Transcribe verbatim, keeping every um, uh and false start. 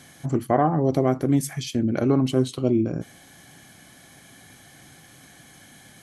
في الفرع، هو تبع التأمين الصحي الشامل. قال له أنا مش عايز أشتغل